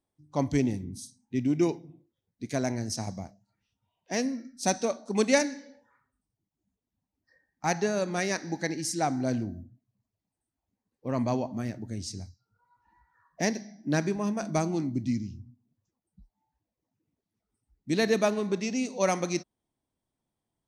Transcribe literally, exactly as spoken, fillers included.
companions. Dia duduk di kalangan sahabat. And satu kemudian ada mayat bukan Islam lalu. Orang bawa mayat bukan Islam. And Nabi Muhammad bangun berdiri. Bila dia bangun berdiri, orang bagi